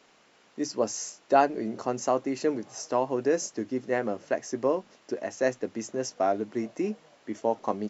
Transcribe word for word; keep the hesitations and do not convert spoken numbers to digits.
This was done in consultation with stallholders to give them a flexible to assess the business viability before committing